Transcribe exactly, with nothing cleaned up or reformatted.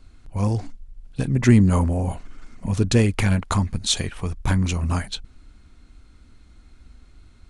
Well, let me dream no more, or the day cannot compensate for the pangs of night.